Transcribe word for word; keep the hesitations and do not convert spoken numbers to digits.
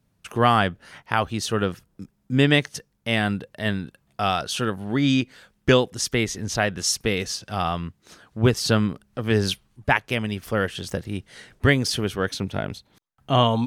describe how he sort of mimicked and and uh, sort of rebuilt the space inside the space um, with some of his backgammon-y flourishes that he brings to his work sometimes. Um,